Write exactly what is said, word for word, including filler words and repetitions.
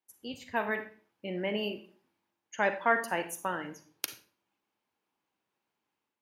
each covered in many tripartite spines.